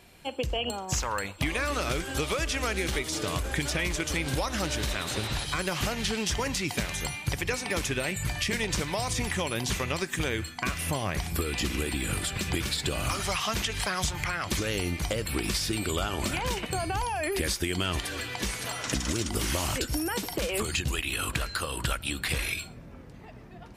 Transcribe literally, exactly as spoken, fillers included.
Everything. Oh. Sorry. You now know the Virgin Radio Big Start contains between one hundred thousand and one hundred twenty thousand. If it doesn't go today, tune in to Martin Collins for another clue at five. Virgin Radio's Big Start. Over one hundred thousand pounds. Playing every single hour. Yes, I know. Guess the amount and win the lot. It's massive. virgin radio dot co dot uk.